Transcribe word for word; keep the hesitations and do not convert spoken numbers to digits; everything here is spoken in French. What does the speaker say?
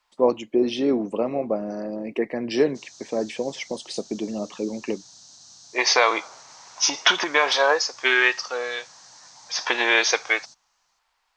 joueur du P S G ou vraiment ben, quelqu'un de jeune qui peut faire la différence, je pense que ça peut devenir un très grand club. Et ça, oui. Si tout est bien géré, ça peut être, euh, ça peut, ça peut être